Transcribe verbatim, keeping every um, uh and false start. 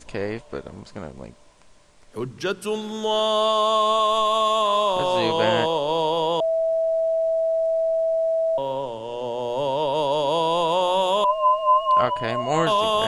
cave, but I'm just gonna like. Hujjatullah. Okay, more.